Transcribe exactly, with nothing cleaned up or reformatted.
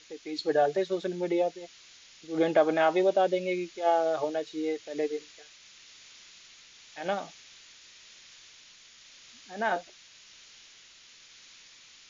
Page पे डालते हैं सोशल मीडिया पे, स्टूडेंट अपने आप ही बता देंगे कि क्या होना चाहिए पहले दिन क्या, है ना, है ना।